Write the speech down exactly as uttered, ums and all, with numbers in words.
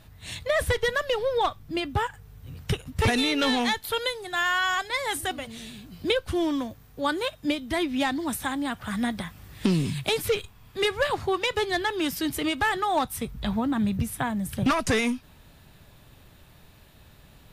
na se de na me hu me ba pani no ho eto no nyina na se be me kun no wone me da wia no wasane akwa nada enti me reho me benya na me su enti me ba no ote e ho na me bisa ne se nothing